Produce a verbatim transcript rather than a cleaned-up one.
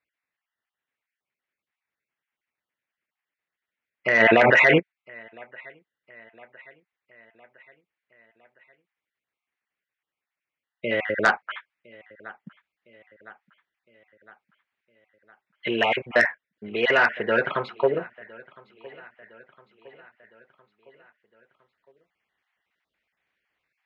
آه، اللعب ده حلو. آه، اللعب ده حلو. آه، اللعب ده حلو. آه، اللعب ده حلو. آه، اللعب ده حلو. آه، لا. آه، لا. آه، لا. آه، لا. آه، لا. اللعيب ده بيلعب في الدوريات الخمس الكبرى. في الدوريات الخمس الكبرى. في الدوريات الخمس الكبرى. في الدوريات الخمس الكبرى. في الدوريات الخمس الكبرى.